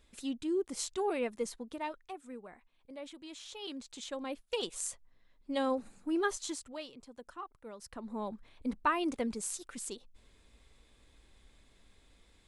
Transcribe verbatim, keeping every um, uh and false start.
If you do, the story of this will get out everywhere, and I shall be ashamed to show my face. No, we must just wait until the cop girls come home and bind them to secrecy.